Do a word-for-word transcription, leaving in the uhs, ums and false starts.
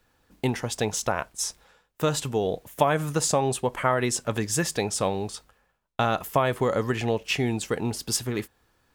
interesting stats. First of all, five of the songs were parodies of existing songs. Uh, five were original tunes written specifically.